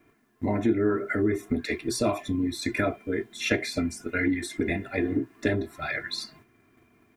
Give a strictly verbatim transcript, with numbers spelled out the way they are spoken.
Modular arithmetic is often used to calculate checksums that are used within identifiers.